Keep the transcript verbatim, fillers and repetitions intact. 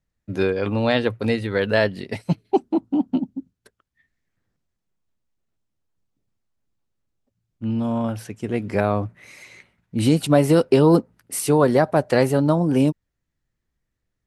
Do- Ele não é japonês de verdade. Nossa, que legal. Gente, mas eu, eu, se eu olhar pra trás, eu não lembro.